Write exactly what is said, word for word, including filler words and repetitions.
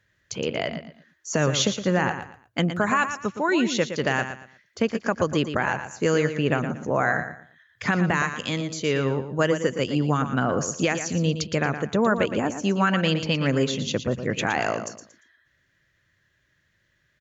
So shift it up. And perhaps before you shift it up, take a couple deep breaths, feel your feet on the floor, come back into what is it that you want most. Yes, you need to get out the door, but yes, you want to maintain relationship with your child.